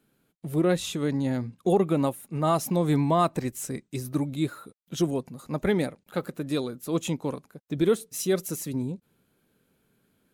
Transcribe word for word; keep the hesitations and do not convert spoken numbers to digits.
выращивание органов на основе матрицы из других животных. Например, как это делается? Очень коротко. Ты берешь сердце свиньи,